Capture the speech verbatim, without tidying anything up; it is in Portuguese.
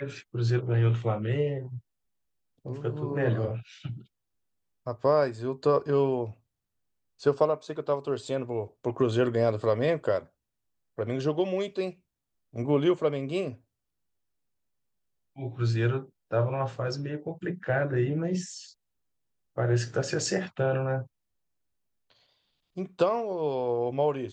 O Cruzeiro ganhou do Flamengo, então fica tudo Ô, melhor. rapaz, eu tô, eu, se eu falar pra você que eu tava torcendo pro, pro Cruzeiro ganhar do Flamengo, cara, o Flamengo jogou muito, hein? Engoliu o Flamenguinho. O Cruzeiro estava numa fase meio complicada aí, mas parece que está se acertando, né? Então, ô, Maurício.